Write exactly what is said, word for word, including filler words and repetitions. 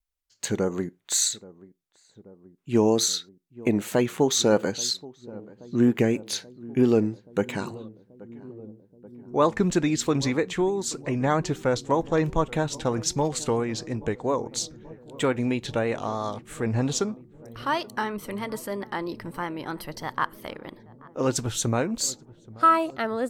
to the roots. Yours, in faithful service, Rugate Ulan Bakal. Welcome to These Flimsy Rituals, a narrative-first role-playing podcast telling small stories in big worlds. Joining me today are Thrin Henderson. Hi, I'm Thrin Henderson, and you can find me on Twitter at Thayrin. Elizabeth Simones. Hi, I'm Elizabeth